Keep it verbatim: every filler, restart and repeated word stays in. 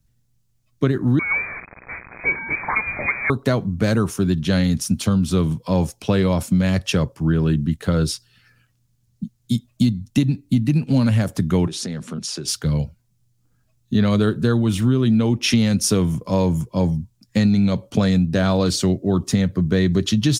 but it really worked out better for the Giants in terms of, of playoff matchup, really, because you, you didn't you didn't want to have to go to San Francisco. You know, there there was really no chance of of of ending up playing Dallas or, or Tampa Bay, but you just